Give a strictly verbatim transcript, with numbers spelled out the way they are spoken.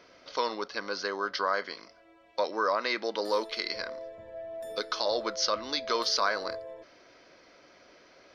phone with him as they were driving, but were unable to locate him. The call would suddenly go silent.